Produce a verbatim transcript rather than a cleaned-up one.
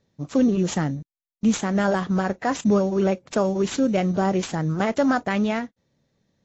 Fun Yusan. Di sanalah markas Bo Lek Chow Wisu dan barisan mata-matanya.